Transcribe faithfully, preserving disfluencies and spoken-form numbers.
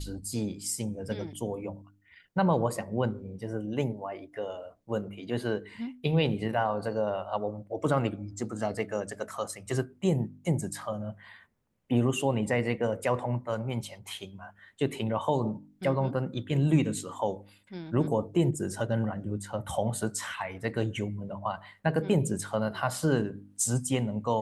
实际性的这个作用。嗯，那么我想问你，就是另外一个问题，就是因为你知道这个啊，我我不知道你你知不知道这个这个特性，就是电电子车呢，比如说你在这个交通灯面前停嘛，就停，然后交通灯一变绿的时候，嗯，如果电子车跟燃油车同时踩这个油门的话，那个电子车呢，它是直接能够